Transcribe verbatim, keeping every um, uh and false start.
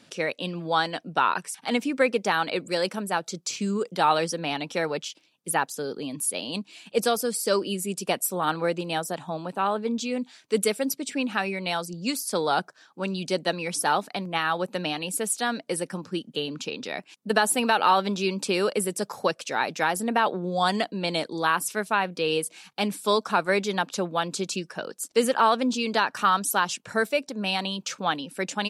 manicure in one box. And if you break it down, it really comes out to two dollars a manicure, which is absolutely insane. It's also so easy to get salon-worthy nails at home with Olive and June. The difference between how your nails used to look when you did them yourself and now with the Mani system is a complete game changer. The best thing about Olive and June too is it's a quick dry. Dries in about one minute, lasts for five days, and full coverage in up to one to two coats. Visit olive and june dot com slash perfect mani twenty for twenty